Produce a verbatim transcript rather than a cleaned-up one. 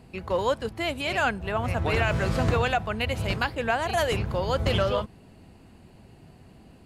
El cogote, ¿ustedes vieron? Le vamos a pedir a la producción que vuelva a poner esa imagen. Lo agarra del cogote, lo domina.